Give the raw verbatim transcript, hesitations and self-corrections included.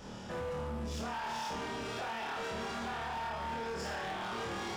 Slash, bam, bam, bam.